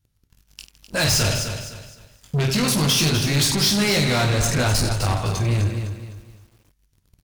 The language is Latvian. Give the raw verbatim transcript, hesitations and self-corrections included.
Esat, bet jūs man šķietat vīrs, kurš neiegādājas krēslu tāpat vienu.